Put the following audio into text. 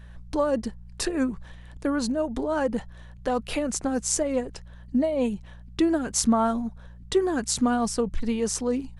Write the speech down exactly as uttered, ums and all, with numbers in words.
Blood, too. There is no blood. Thou canst not say it. Nay, do not smile. Do not smile so piteously.